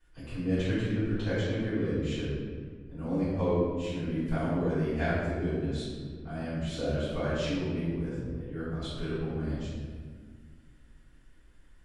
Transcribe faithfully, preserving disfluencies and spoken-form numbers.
I commit her to the protection of your ladyship, and only hope she may be found worthy half the goodness I am satisfied she will meet with at your hospitable mansion.